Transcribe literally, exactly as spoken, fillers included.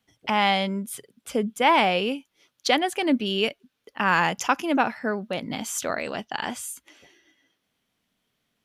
And today, Jenna's going to be uh, talking about her witness story with us.